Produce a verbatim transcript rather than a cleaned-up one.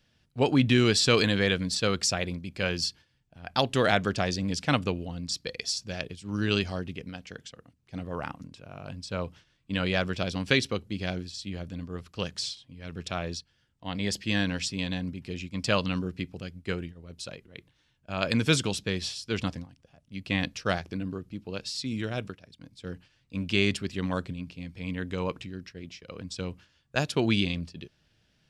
What we do is so innovative and so exciting because uh, outdoor advertising is kind of the one space that it's really hard to get metrics or kind of around. Uh, and so, you know, you advertise on Facebook because you have the number of clicks. You advertise on E S P N or C N N because you can tell the number of people that go to your website, right? Uh, in the physical space, there's nothing like that. You can't track the number of people that see your advertisements or engage with your marketing campaign or go up to your trade show. And so that's what we aim to do.